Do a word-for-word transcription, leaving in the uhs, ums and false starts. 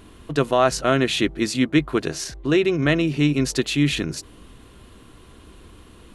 Device ownership is ubiquitous, leading many H I institutions